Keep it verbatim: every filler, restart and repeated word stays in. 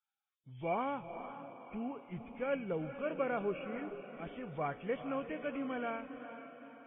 वा, तू इतक्या लवकर बरा होशील असे वाटलेच नव्हते कधी मला.